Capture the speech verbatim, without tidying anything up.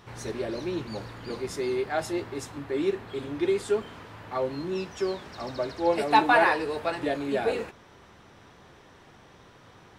sería lo mismo. Lo que se hace es impedir el ingreso a un nicho, a un balcón, Está a un lugar para algo, para de anidar.